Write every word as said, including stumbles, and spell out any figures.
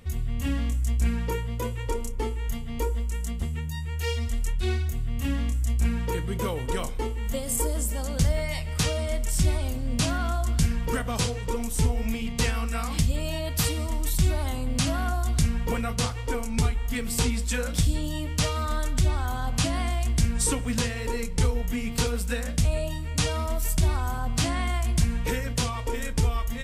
Here we go, yo. This is the liquid tango. Grab a hold, don't slow me down now. Here to strangle. When I rock the mic, M Cs just keep on dropping. So we let it go because there ain't